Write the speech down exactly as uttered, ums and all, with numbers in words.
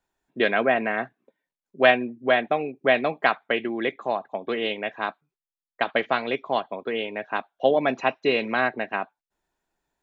เดี๋ยวนะแวนนะแวนแวนต้องแวนต้องกลับไปดูเรคคอร์ดของตัวเองนะครับกลับไปฟังเรคคอร์ดของตัวเองนะครับเพราะว่ามันชัดเจนมากนะครับ